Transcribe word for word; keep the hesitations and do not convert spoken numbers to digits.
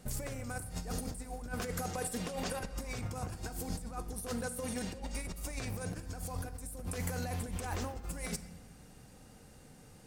famous. Yakuti unaweka but you don't got paper. Na futi wakuzonda so you don't get favored. Na fakati so take a like we got no praise.